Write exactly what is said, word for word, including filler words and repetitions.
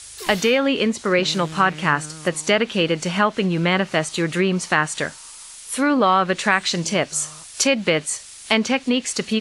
a daily inspirational podcast that's dedicated to helping you manifest your dreams faster through law of attraction tips, tidbits, and techniques to people